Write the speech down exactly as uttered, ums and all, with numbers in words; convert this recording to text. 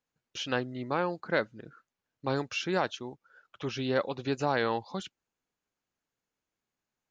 Przynajmniej mają krewnych, mają przyjaciół, którzy je odwiedzają choć